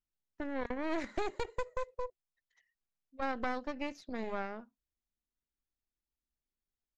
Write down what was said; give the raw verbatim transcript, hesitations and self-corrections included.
Tamam. Ya dalga geçme ya.